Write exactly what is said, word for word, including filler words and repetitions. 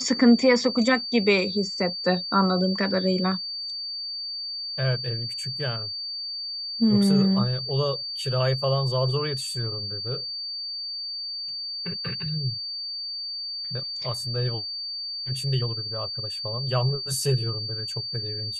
sıkıntıya sokacak gibi hissetti anladığım kadarıyla. Evet, evi küçük yani. Yoksa Hmm. hani o da kirayı falan zar zor yetiştiriyorum dedi. Ve aslında ev için de iyi olur dedi bir arkadaş falan. Yalnız hissediyorum dedi çok dedi evin